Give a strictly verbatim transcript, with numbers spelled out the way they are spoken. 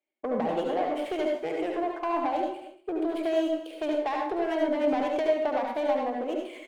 এবং বাইরে গেলে অবশ্যই রেস্টুরেন্টের খাবার খাওয়া হয়, কিন্তু সেই সেই তার তুলনায় যদি আমি বাড়িতে বা বাসায় রান্না করি